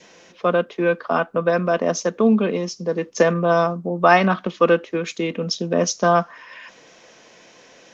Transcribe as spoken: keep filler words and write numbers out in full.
vor der Tür, gerade November, der sehr dunkel ist, und der Dezember, wo Weihnachten vor der Tür steht und Silvester.